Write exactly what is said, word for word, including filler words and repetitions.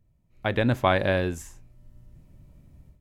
identify as